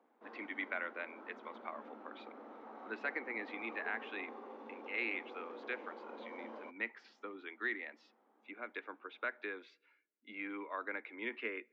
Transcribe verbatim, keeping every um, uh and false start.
the team to be better than its most powerful person. The second thing is you need to actually engage those differences. You need to mix those ingredients. If you have different perspectives, you are going to communicate